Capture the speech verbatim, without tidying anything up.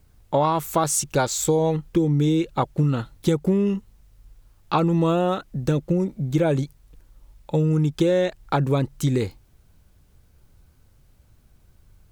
ɔafa sika sɔɔ tome akuna. Kɛnkun anuma dankun jirali ɔhunikɛ aduan tilɛ.